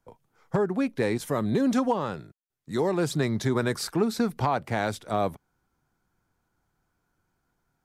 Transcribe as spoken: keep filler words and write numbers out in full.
Heard weekdays from noon to one. You're listening to an exclusive podcast of